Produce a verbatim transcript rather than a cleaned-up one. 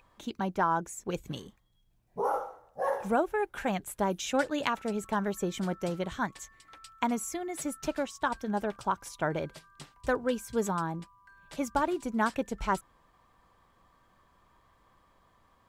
keep my dogs with me. Grover Krantz died shortly after his conversation with David Hunt, and as soon as his ticker stopped, another clock started. The race was on. His body did not get to pass